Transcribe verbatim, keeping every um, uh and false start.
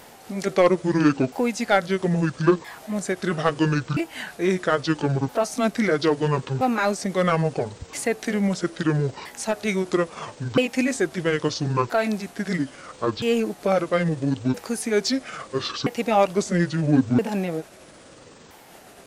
तरफ कोई कार्यक्रम होता मुझे भाग नहीं यही कार्यक्रम प्रश्न थिला जगन्नाथ मौसी नाम कौन से सठिक उत्तर एक सुना कहीं जीती आज यही उपहार बहुत बहुत खुशी अच्छी अर्गस नहीं बहुत धन्यवाद।